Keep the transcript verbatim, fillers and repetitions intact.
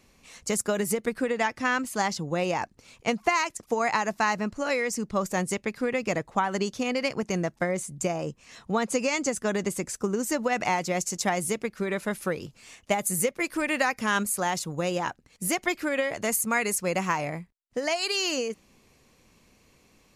Just go to ZipRecruiter.com slash way up. In fact, four out of five employers who post on ZipRecruiter get a quality candidate within the first day. Once again, just go to this exclusive web address to try ZipRecruiter for free. That's ZipRecruiter.com slash way up. ZipRecruiter, the smartest way to hire. Ladies!